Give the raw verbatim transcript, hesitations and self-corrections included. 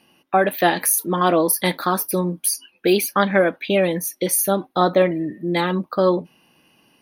Artifacts, models, and costumes based on her appearance is some other Namco.